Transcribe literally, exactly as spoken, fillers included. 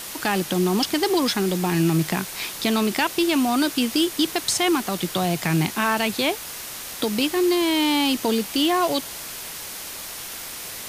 Το κάλυπτε ο νόμος και δεν μπορούσαν να τον πάνε νομικά. Και νομικά πήγε μόνο επειδή είπε ψέματα ότι το έκανε. Άραγε τον πήγανε η πολιτεία ότι